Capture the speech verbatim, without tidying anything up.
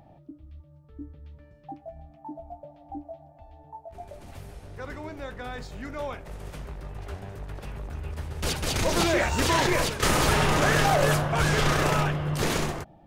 Gotta go in there, guys. You know it. Over there! You move!